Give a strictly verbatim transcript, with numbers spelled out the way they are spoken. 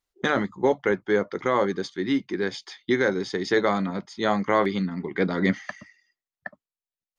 Enamiku kopreid püüab ta kraavidest või tiikidest, jõgedes ei sega nad Jaan Kraavi hinnangul kedagi.